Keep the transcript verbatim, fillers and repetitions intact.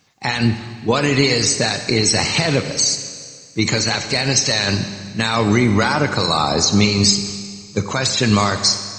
and what it is that is ahead of us. Because Afghanistan, now re-radicalized, means the question marks